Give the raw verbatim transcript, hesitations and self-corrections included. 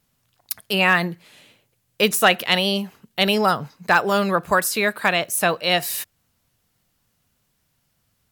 And it's like any any loan. That loan reports to your credit. So if